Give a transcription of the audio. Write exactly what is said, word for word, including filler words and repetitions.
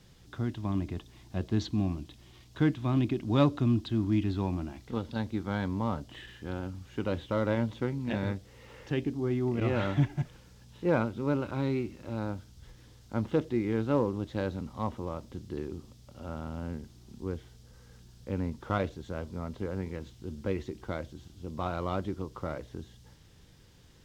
Kurt Vonnegut at this moment. Kurt Vonnegut, welcome to Reader's Almanac. Well, thank you very much. Uh, should I start answering? Uh, Take it where you will. Yeah. yeah, well, I, uh, I'm fifty years old, which has an awful lot to do uh, with any crisis I've gone through. I think it's the basic crisis. It's a biological crisis.